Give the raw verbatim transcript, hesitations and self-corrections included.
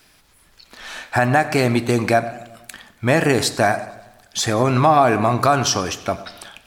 Hän näkee, mitenkä merestä, se on maailman kansoista,